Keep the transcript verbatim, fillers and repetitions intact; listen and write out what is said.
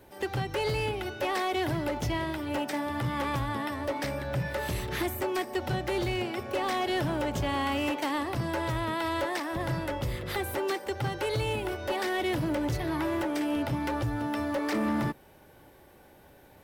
तो पगले प्यार हो जाएगा, हंस मत पगले प्यार हो जाएगा, हंस मत पगले प्यार हो जाएगा।